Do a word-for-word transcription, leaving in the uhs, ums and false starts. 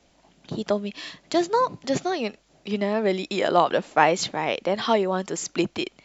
he told me just now just now you you never really eat a lot of the fries right then how you want to split it